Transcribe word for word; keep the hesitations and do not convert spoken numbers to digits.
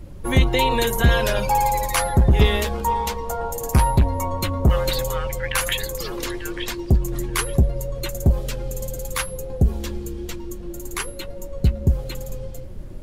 Everything designer, yeah.